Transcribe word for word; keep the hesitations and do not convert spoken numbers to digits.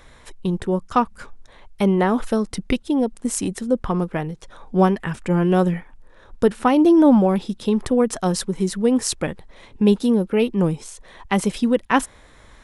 into a cock, and now fell to picking up the seeds of the pomegranate, one after another. But finding no more, he came towards us with his wings spread, making a great noise, as if he would ask